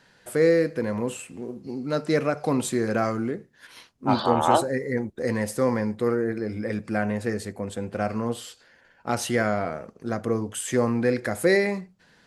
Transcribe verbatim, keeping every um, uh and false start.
Fe, tenemos una tierra considerable. Entonces, Ajá. eh, en, en este momento el, el- el plan es ese, concentrarnos hacia la producción del café,